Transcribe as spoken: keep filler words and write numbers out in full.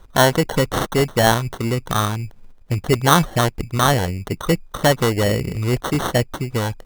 All the cooks stood down to look on, and could not help admiring the quick, clever way in which he set to work